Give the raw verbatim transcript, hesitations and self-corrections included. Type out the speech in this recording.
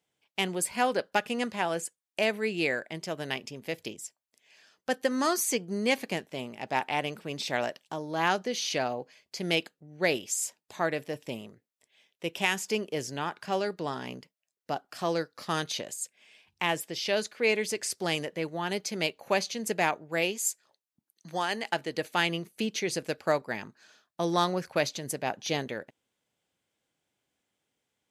and was held at Buckingham Palace every year until the nineteen fifties. But the most significant thing about adding Queen Charlotte allowed the show to make race part of the theme. The casting is not colorblind, but color conscious, as the show's creators explained that they wanted to make questions about race one of the defining features of the program, along with questions about gender.